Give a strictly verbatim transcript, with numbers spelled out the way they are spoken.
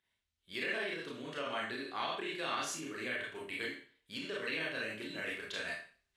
இரண்டாயிரத்து மூன்றாம் ஆண்டு ஆப்பிரிக்க ஆசிய விளையாட்டுப் போட்டிகள் இந்த விளையாட்டரங்கில் நடைபெற்றன.